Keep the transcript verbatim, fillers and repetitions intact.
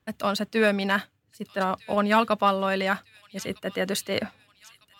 että on se työ minä, sitten on jalkapalloilija ja sitten tietysti